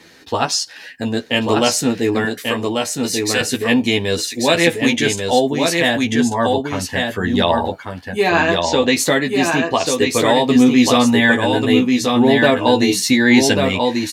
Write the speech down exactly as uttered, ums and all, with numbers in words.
Plus, and the and Plus, the lesson that they learned from and the lesson that they learned from Endgame is what if we just always had new Marvel content for y'all? Yeah. So they started yeah. Disney Plus. So they, they put all the movies on there, and all the movies on rolled out all these series and all these